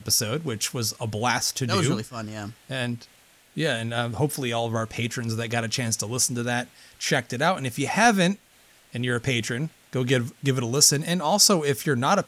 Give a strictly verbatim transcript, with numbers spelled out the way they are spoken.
episode, which was a blast to do. That was really fun, yeah. And yeah, and uh, hopefully all of our patrons that got a chance to listen to that checked it out. And if you haven't, and you're a patron, go give give it a listen. And also, if you're not a